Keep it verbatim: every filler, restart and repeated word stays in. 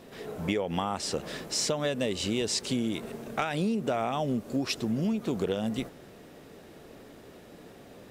biomassa, são energias que ainda há um custo muito grande.